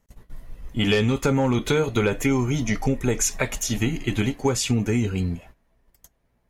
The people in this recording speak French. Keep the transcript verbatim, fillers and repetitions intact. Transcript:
Il est notamment l'auteur de la théorie du complexe activé et de l'équation d'Eyring.